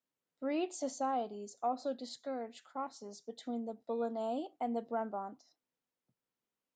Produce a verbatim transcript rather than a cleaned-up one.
Breed societies also discourage crosses between the Boulonnais and the Brabant.